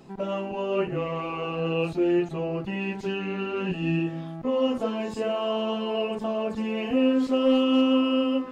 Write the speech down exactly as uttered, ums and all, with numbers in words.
当我要随从的旨意，落在小草尖上。